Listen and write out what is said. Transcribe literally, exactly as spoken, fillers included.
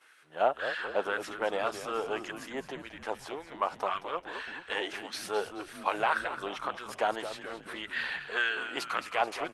Ja, also als ich meine erste äh, gezielte Meditation gemacht habe, äh, ich musste äh, voll lachen. Also ich konnte es gar nicht irgendwie, äh, ich konnte gar nicht